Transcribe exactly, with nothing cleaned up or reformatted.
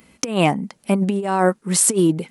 stand and be our recede.